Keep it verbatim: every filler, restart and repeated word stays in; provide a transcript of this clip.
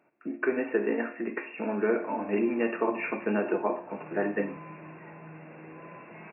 Il connaît sa dernière sélection le en éliminatoire du championnat d'Europe contre l'Albanie.